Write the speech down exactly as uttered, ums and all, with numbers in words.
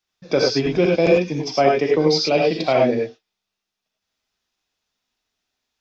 das Winkelfeld in zwei deckungsgleiche Teile.